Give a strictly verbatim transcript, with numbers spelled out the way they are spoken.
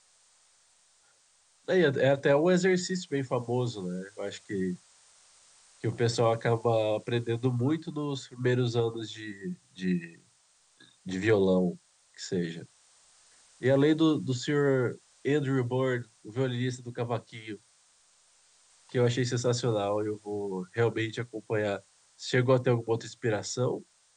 É, é até um exercício bem famoso, né? Eu acho que, que o pessoal acaba aprendendo muito nos primeiros anos de, de, de violão, que seja. E além do, do senhor Andrew Bird, o violinista do cavaquinho, que eu achei sensacional, eu vou realmente acompanhar. Chegou a ter alguma outra inspiração?